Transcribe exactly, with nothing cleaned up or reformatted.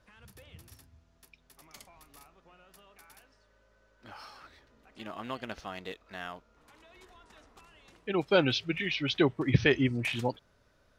Kind of bends. I'm gonna fall in love with one of those little guys. You know, I'm not gonna find it now. In all fairness, Medusa is still pretty fit even when she's not.